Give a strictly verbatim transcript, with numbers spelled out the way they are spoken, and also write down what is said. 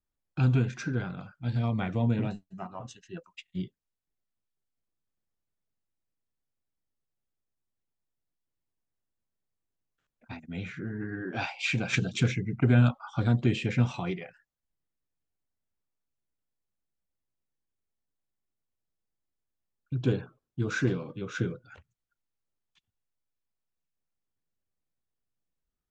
嗯，对，是这样的，而且要买装备乱七八糟，其实也不便宜。哎，没事，哎，是的，是的，确实是这边好像对学生好一点。对，有室友，有室友的。